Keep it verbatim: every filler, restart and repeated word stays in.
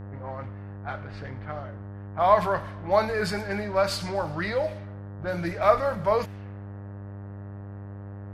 going on at the same time. However, one isn't any less more real than the other. Both